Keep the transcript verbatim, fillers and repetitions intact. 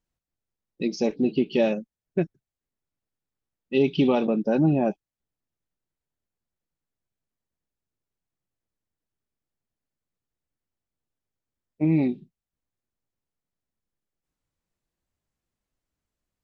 Exactly कि क्या है। एक ही बार बनता है ना यार। हम्म।